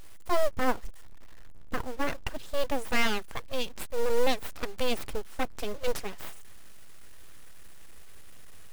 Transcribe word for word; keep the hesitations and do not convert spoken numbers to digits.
or both. But what could he desire for it in the midst of these conflicting interests?